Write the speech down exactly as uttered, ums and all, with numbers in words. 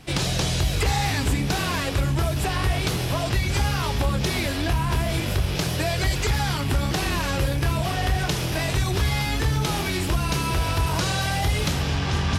Dancing by the roadside, holding on for dear life. Then a gun from out of nowhere made a window of his wife.